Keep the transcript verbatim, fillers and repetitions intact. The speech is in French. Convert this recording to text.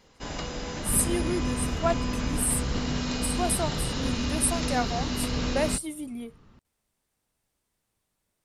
six rue de Froide-Cuisse, soixante mille deux cent quarante Bachivillers